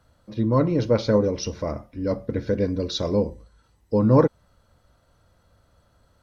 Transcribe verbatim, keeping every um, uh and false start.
El matrimoni es va asseure al sofà, lloc preferent del saló, honor